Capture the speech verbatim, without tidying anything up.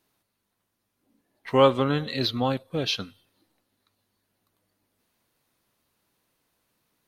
Traveling is my passion.